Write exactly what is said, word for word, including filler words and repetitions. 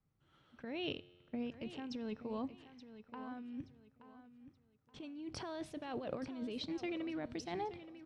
Great, great. It sounds really cool. It sounds really cool. Um, um, can you tell us about what organizations are going to be represented?